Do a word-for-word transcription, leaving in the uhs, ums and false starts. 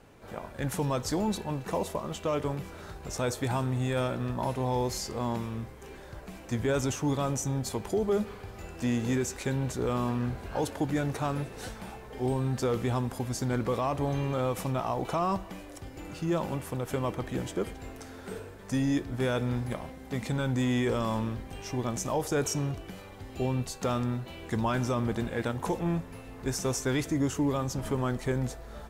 Ja, Informations- und Kaufsveranstaltungen. Das heißt, wir haben hier im Autohaus ähm, diverse Schulranzen zur Probe, die jedes Kind ähm, ausprobieren kann. Und äh, wir haben professionelle Beratungen äh, von der A O K hier und von der Firma Papier und Stift. Die werden ja, den Kindern die ähm, Schulranzen aufsetzen und dann gemeinsam mit den Eltern gucken, ist das der richtige Schulranzen für mein Kind?